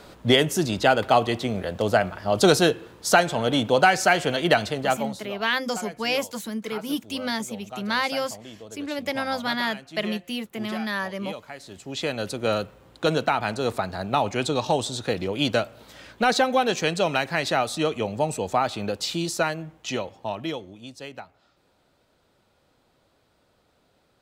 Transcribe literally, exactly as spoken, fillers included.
连自己家的高阶经理人都在买，哦，这个是三重的利多，大概筛选了一两千家公司。Entre bandos opuestos o entre víctimas y victimarios, simplemente no nos van a permitir tener una democracia. 开始出现了这个跟着大盘这个反弹，那我觉得这个后市是可以留意的。那相关的权证我们来看一下，是由永丰所发行的七三九哦六五一这一档。